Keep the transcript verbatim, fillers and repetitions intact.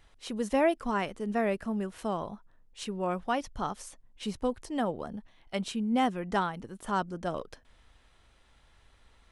She was very quiet and very comme il faut. She wore white puffs, she spoke to no one, and she never dined at the table d'hôte.